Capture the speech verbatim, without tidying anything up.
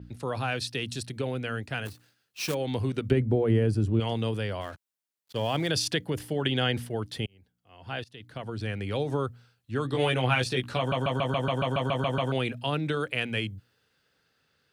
for Ohio State just to go in there and kind of show them who the big boy is, as we all know they are. So I'm going to stick with forty-nine fourteen. Uh, Ohio State covers and the over. You're going Ohio State cover, cover, cover, cover, cover, cover, cover, cover, going under, and they